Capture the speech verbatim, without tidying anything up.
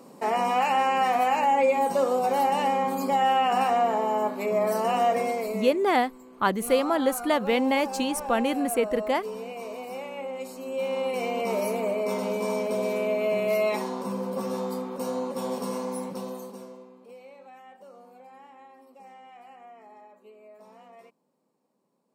என்ன அதிசயமா லிஸ்ட்ல வெண்ணெய், சீஸ், பன்னீர்னு சேர்த்திருக்க?